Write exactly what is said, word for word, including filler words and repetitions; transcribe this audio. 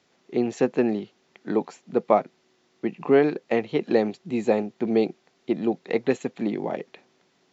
in certainly looks the part, with grille and headlamps designed to make it look aggressively wide.